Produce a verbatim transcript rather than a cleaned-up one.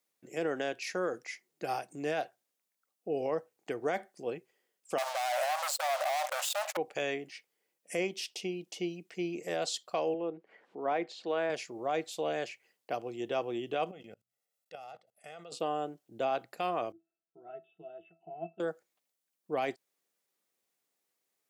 internet church dot net or directly from my Amazon Author Central page, H T T P S colon right slash right slash www dot amazon dot com right slash author right